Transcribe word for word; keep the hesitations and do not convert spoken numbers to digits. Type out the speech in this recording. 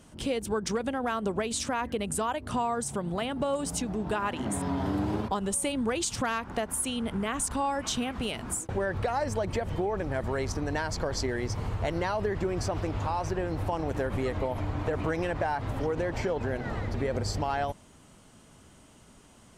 Kids were driven around the racetrack in exotic cars from Lambos to Bugattis, on the same racetrack that's seen NASCAR champions. Where guys like Jeff Gordon have raced in the NASCAR series, and now they're doing something positive and fun with their vehicle. They're bringing it back for their children to be able to smile.